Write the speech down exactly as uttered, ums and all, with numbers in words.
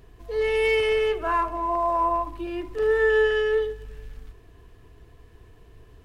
Les varons qui puent